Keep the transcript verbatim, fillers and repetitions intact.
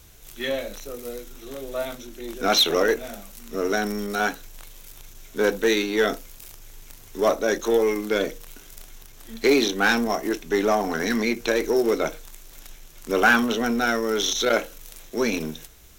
Yeah, so the, the little lambs would be... That's right. Now. Well, then uh, there'd be uh, what they called uh, his man, what used to be along with him. He'd take over the, the lambs when they was uh, weaned.